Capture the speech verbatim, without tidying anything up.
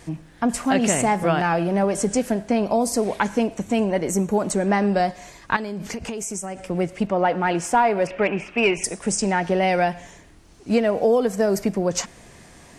I'm twenty-seven okay, right. now, you know, it's a different thing. Also, I think the thing that is important to remember, and in cases like with people like Miley Cyrus, Britney Spears, Christina Aguilera, you know, all of those people were